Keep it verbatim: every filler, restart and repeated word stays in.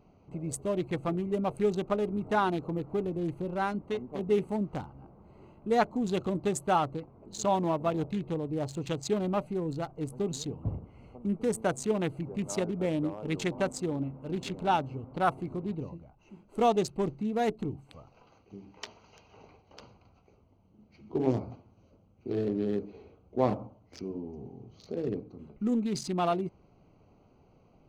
di storiche famiglie mafiose palermitane come quelle dei Ferrante e dei Fontana. Le accuse contestate sono a vario titolo di associazione mafiosa, estorsione, intestazione fittizia di beni, ricettazione, riciclaggio, traffico di droga, frode sportiva e truffa. Come va? quattro, sei, otto. Lunghissima la lista.